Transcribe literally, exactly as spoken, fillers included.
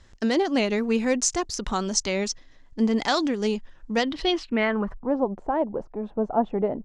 A minute later we heard steps upon the stairs, and an elderly, red-faced man with grizzled side whiskers was ushered in.